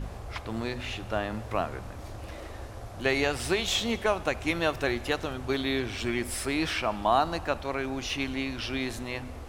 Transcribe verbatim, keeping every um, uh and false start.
что мы считаем правильным. Для язычников такими авторитетами были жрецы, шаманы, которые учили их жизни.